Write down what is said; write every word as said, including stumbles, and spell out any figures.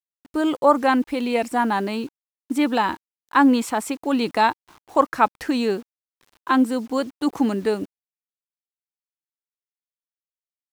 Multiple organ failure जानानै जेब्ला आंनि सासे कलिगआ हरखाब थैयो, आं जोबोद दुखु मोनदों।